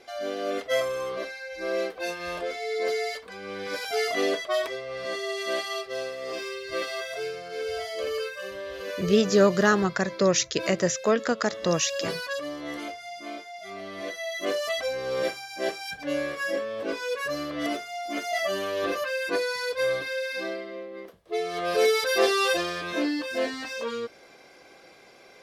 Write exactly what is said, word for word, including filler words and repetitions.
Видеограмма картошки – это сколько картошки?